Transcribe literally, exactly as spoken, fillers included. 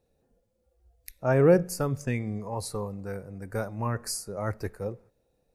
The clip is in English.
I read something also in the in the Marx article